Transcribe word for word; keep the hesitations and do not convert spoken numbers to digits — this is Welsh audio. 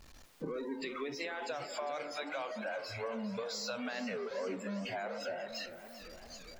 Roedd y digwyddiad ar ffordd y gogledd rhwng bws a menyw oedd yn cerdded.